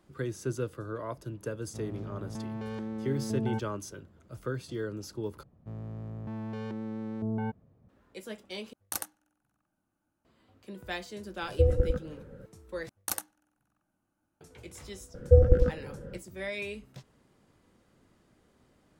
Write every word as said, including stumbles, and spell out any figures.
praised S Z A for her often devastating honesty. Here's Sydney Johnson, a first year in the School of It's like inc- confessions without even thinking for a It's just, I don't know, it's very